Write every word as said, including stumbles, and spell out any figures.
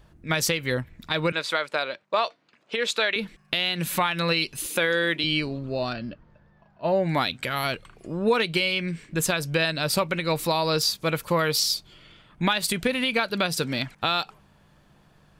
My savior. I wouldn't have survived without it. Well, here's thirty. And finally, thirty-one. Oh my god. What a game this has been. I was hoping to go flawless, but of course, my stupidity got the best of me. Uh,